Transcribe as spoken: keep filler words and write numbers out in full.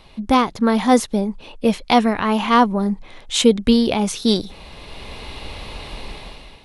that my husband, if ever I have one, should be as he.